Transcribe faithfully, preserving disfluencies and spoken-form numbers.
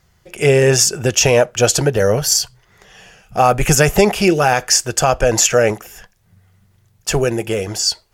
is the champ, Justin Medeiros, uh, because I think he lacks the top-end strength to win the games.